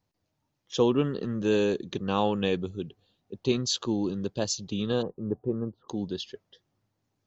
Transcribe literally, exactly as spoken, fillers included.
Children in the Genoa neighborhood attend school in the Pasadena Independent School District.